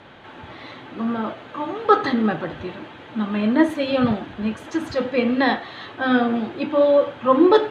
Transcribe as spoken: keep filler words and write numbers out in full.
நம்ம ரொம்ப தனிமைப்படுத்திடும். நம்ம என்ன செய்யணும், நெக்ஸ்ட் ஸ்டெப் என்ன, இப்போது ரொம்ப